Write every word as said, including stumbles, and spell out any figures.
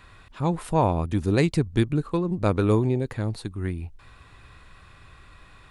How far do the later biblical and Babylonian accounts agree?